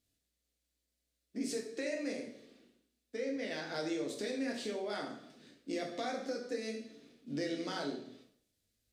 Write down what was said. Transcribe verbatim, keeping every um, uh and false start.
Dice, teme, teme a, a Dios, teme a Jehová y apártate del mal.